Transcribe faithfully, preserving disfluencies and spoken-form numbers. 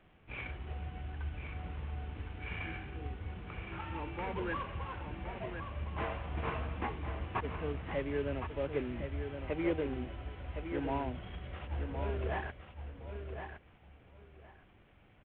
Mumbling. It's so heavier than a fucking heavier than heavier than heavier your mom. Your mom.